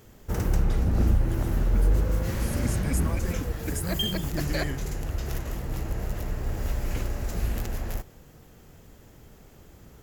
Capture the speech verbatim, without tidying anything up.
There's nothing, there's nothing you can do.